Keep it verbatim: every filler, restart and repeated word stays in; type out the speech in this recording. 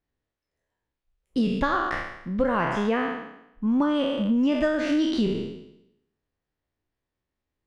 Итак, братья, мы не должники.